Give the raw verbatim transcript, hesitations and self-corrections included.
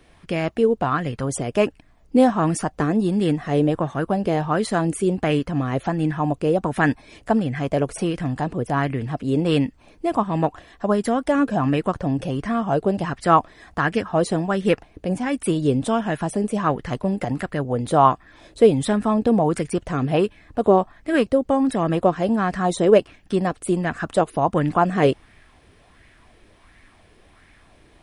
嘅標靶嚟到射擊。呢一項實彈演練係美國海軍嘅海上戰備同埋訓練項目嘅一部分，今年係第六次同柬埔寨聯合演練。呢一個項目係為咗加強美國同其他海軍嘅合作，打擊海上威脅，並且喺自然災害發生之後提供緊急嘅援助。雖然雙方都冇直接談起，不過呢個亦都幫助美國喺亞太水域建立戰略合作夥伴關係。